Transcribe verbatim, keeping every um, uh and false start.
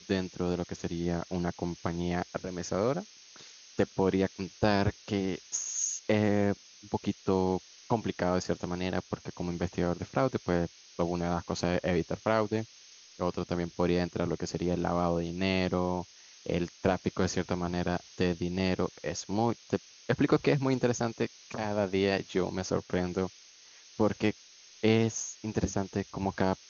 dentro de lo que sería una compañía remesadora. Te podría contar que es eh, un poquito complicado de cierta manera, porque como investigador de fraude, pues una de las cosas es evitar fraude. Otro también podría entrar lo que sería el lavado de dinero, el tráfico de cierta manera de dinero. Es muy, te explico que es muy interesante. Cada día yo me sorprendo porque es interesante cómo cada